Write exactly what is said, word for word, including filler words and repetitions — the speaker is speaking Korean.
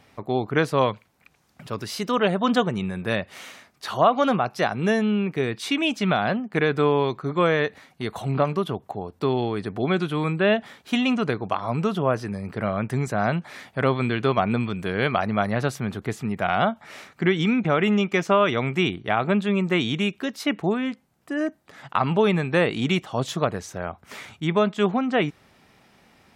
하고 그래서 저도 시도를 해본 적은 있는데 저하고는 맞지 않는 그 취미지만 그래도 그거에 이게 건강도 좋고 또 이제 몸에도 좋은데 힐링도 되고 마음도 좋아지는 그런 등산 여러분들도 맞는 분들 많이 많이 하셨으면 좋겠습니다. 그리고 임별이님께서 영디 야근 중인데 일이 끝이 보일 듯 안 보이는데 일이 더 추가됐어요. 이번 주 혼자 이...